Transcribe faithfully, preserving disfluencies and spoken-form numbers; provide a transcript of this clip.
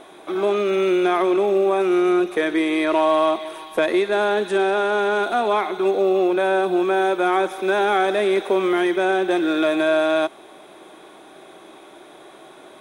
علوا كبيرا فإذا جاء وعد أولاهما بعثنا عليكم عبادا لنا